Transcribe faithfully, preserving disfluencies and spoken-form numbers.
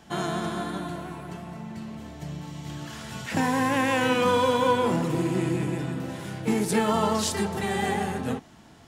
Элохим, идешь ты предо